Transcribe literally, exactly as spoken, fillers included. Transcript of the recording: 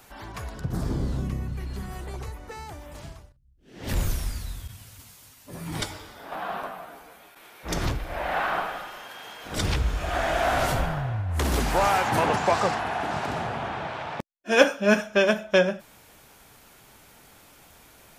Surprise, motherfucker.